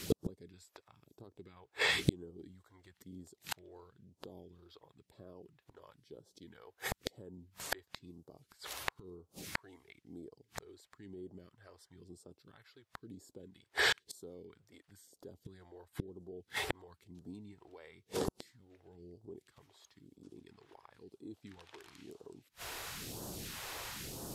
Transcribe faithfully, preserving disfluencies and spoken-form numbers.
like I just uh, talked about, you know, you can get these for dollars on the pound, not just, you know, ten, fifteen bucks per pre-made meal. Those pre-made Mountain House meals and such are actually pretty spendy. So the, this is definitely a more affordable and more convenient way to roll when it comes to eating in the wild if you are bringing your own.